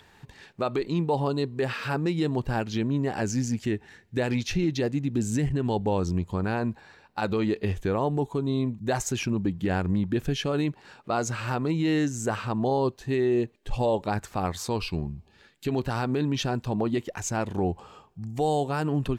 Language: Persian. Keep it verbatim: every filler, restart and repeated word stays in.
و به این بهانه به همه مترجمین عزیزی که دریچه جدیدی به ذهن ما باز میکنن ادای احترام بکنیم، دستشون رو به گرمی بفشاریم و از همه زحمات طاقت فرساشون که متحمل میشن تا ما یک اثر رو واقعا اونطور